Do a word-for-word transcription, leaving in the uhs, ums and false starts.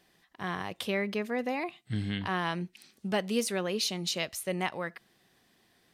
uh, caregiver there. Mm-hmm. Um, but these relationships, the network